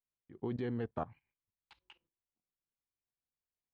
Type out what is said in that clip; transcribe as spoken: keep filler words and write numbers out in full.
ó jẹ́ mẹ́ta.